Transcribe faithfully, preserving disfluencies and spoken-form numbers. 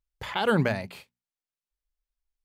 Pattern bank.